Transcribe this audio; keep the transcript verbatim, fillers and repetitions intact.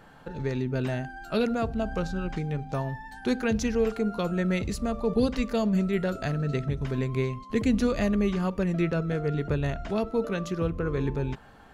Available है। अगर मैं अपना पर्सनल ओपिनियन बताऊं तो क्रंची रोल के मुकाबले में इसमें आपको बहुत ही कम हिंदी डब एनिमे देखने को मिलेंगे, लेकिन जो एनिमे यहाँ पर हिंदी डब में अवेलेबल है वो आपको क्रंची रोल पर अवेलेबल